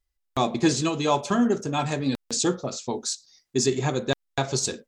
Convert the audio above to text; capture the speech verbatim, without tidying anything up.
Because, you know, the alternative to not having a surplus, folks, is that you have a deficit.